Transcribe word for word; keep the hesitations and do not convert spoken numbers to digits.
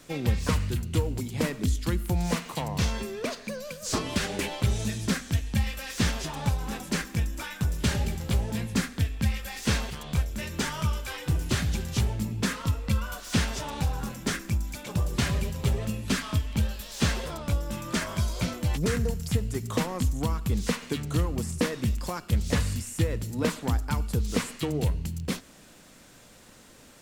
Pulling out the door, we headed straight for my car. Window tinted, cars rocking. The girl was steady clocking as she said, let's ride out to the store.